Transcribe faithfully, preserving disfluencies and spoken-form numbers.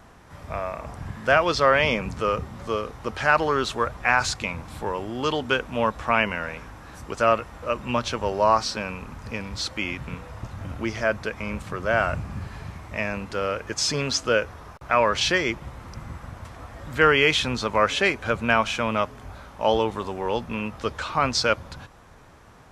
Uh, that was our aim. The, the, the paddlers were asking for a little bit more primary without uh, much of a loss in, in speed, and we had to aim for that. And uh, it seems that our shape, variations of our shape have now shown up all over the world, and the concept